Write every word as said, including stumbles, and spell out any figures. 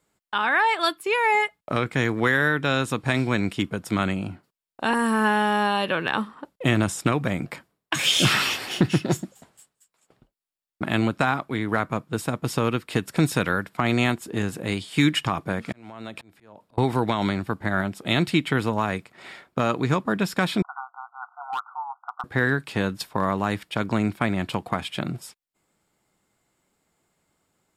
All right, let's hear it. Okay, where does a penguin keep its money? Uh, I don't know. In a snowbank. And with that, we wrap up this episode of Kids Considered. Finance is a huge topic and one that can feel overwhelming for parents and teachers alike. But we hope our discussion will prepare your kids for our life-juggling financial questions.